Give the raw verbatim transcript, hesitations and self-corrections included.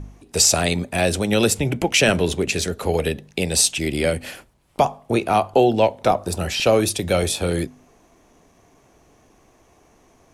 the same as when you're listening to Book Shambles, which is recorded in a studio. But we are all locked up. There's no shows to go to.